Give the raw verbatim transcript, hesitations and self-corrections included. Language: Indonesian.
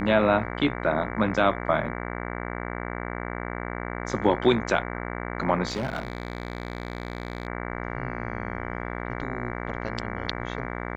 Hanyalah kita mencapai sebuah puncak kemanusiaan.